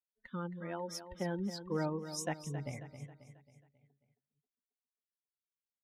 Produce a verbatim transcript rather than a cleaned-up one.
Conrail's Penns Grove Secondary.